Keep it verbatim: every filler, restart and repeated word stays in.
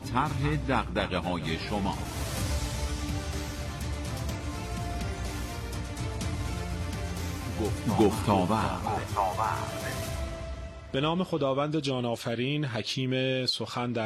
طرح دغدغه‌های شما. گفت‌وگوی. به نام خداوند جان آفرین، حکیم سخن در